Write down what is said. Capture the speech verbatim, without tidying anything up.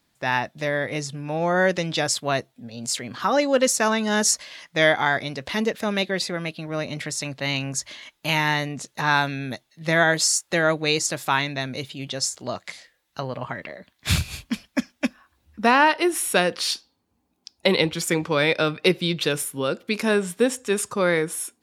that there is more than just what mainstream Hollywood is selling us. There are independent filmmakers who are making really interesting things, and um, there are there are ways to find them if you just look a little harder. That is such an interesting point of if you just look, because this discourse